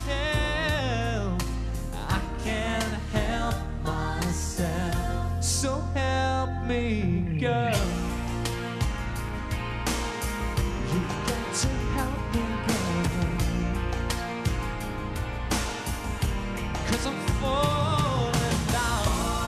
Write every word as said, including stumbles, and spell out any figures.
I can't help myself, so help me, girl. You've got to help me, girl, 'cause I'm falling down.